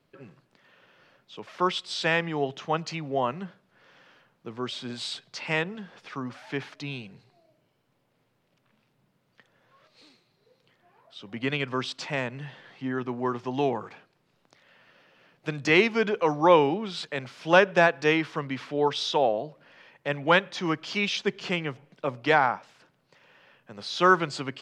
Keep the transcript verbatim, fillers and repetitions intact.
So First Samuel twenty-one, the verses ten through fifteen. So beginning at verse ten, hear the word of the Lord. Then David arose and fled that day from before Saul, and went to Achish the king of, of Gath. And the servants of